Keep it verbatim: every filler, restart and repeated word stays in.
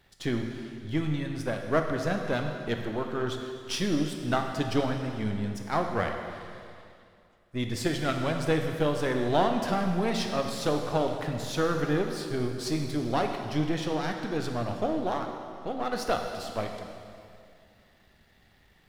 to unions that represent them if the workers choose not to join the unions outright. The decision on Wednesday fulfills a longtime wish of so-called conservatives who seem to like judicial activism on a whole lot, whole lot of stuff, despite